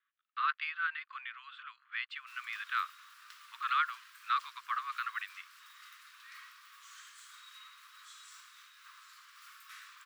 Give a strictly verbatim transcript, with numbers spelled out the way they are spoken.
ఆ తీరానే కొన్ని రోజులు వేచి ఉన్న మీదట ఒకనాడు నాకొక పడవ కనబడింది.